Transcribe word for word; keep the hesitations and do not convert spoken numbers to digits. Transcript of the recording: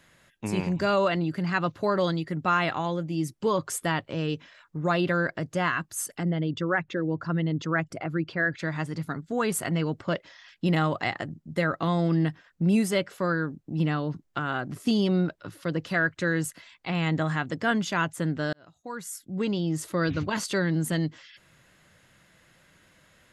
So you can go and you can have a portal and you can buy all of these books that a writer adapts, and then a director will come in and direct. Every character has a different voice, and they will put, you know, uh, their own music for, you know, uh, the theme for the characters, and they'll have the gunshots and the horse whinnies for the Westerns. And